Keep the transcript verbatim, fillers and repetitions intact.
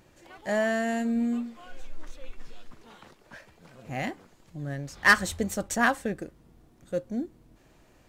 Ähm. Hä? Moment. Ach, ich bin zur Tafel geritten.